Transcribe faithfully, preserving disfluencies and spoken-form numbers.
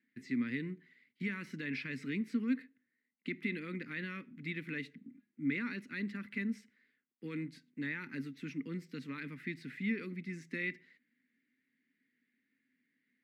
jetzt hier mal hin, hier hast du deinen scheiß Ring zurück, gib den irgendeiner, die du vielleicht mehr als einen Tag kennst und naja, also zwischen uns, das war einfach viel zu viel, irgendwie dieses Date.